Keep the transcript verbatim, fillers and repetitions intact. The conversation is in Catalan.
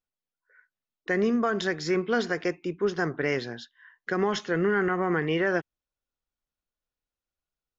Tenim bons exemples d'aquest tipus d'empreses, que mostren una nova manera de